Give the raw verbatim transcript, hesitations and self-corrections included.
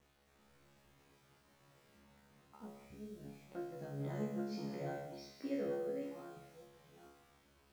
Афина, поздравляю тебя с первой.